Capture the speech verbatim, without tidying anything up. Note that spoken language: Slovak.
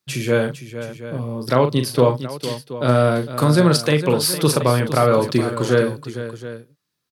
čiže, čiže uh, zdravotníctvo, uh, consumer staples, tu sa bavím práve o tých akože